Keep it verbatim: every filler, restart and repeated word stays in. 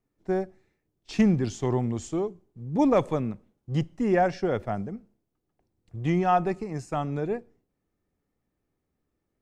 Çin'dir sorumlusu. Bu lafın gittiği yer şu efendim. Dünyadaki insanları